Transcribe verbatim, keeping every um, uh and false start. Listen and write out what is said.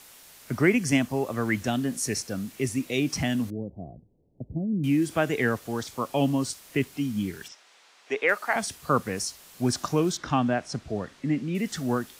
A great example of a redundant system is the A ten Warthog, a plane used by the Air Force for almost fifty years. The aircraft's purpose was close combat support, and it needed to work